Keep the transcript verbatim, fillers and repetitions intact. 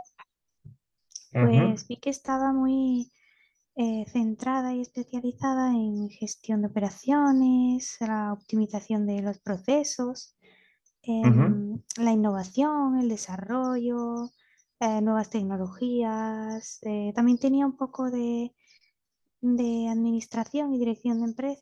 Pues uh-huh. vi que estaba muy eh, centrada y especializada en gestión de operaciones, la optimización de los procesos, eh, uh-huh. la innovación, el desarrollo, eh, nuevas tecnologías. Eh, también tenía un poco de, de administración y dirección de empresas